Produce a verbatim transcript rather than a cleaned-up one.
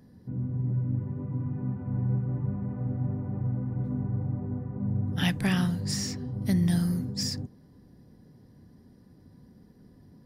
eyebrows and nose,